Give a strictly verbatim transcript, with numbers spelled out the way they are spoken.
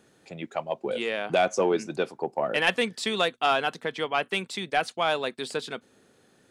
can you come up with? Yeah. That's always mm-hmm. the difficult part. And I think, too, like, uh, not to cut you off, I think, too, that's why, like, there's such an